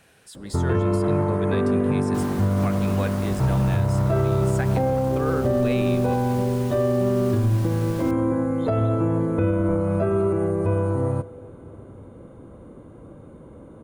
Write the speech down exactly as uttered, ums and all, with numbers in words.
Resurgence in COVID nineteen cases, marking what is known as the second or third wave of